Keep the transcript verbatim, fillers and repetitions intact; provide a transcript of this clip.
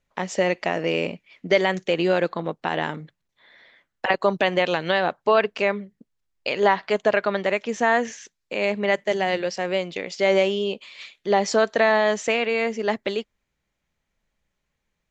acerca de, de la anterior como para, para comprender la nueva, porque eh, las que te recomendaría quizás es mírate la de los Avengers, ya de ahí las otras series y las películas